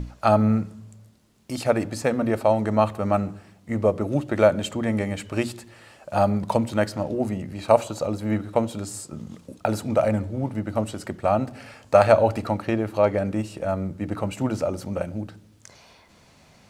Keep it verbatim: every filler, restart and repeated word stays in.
Ähm, ich hatte bisher immer die Erfahrung gemacht, wenn man über berufsbegleitende Studiengänge spricht, ähm, kommt zunächst mal, oh, wie, wie schaffst du das alles, wie bekommst du das alles unter einen Hut, wie bekommst du das geplant? Daher auch die konkrete Frage an dich, ähm, wie bekommst du das alles unter einen Hut?